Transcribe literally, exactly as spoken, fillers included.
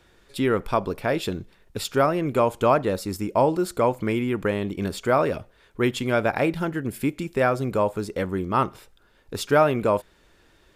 Year of publication, Australian Golf Digest is the oldest golf media brand in Australia, reaching over eight hundred fifty thousand golfers every month. Australian Golf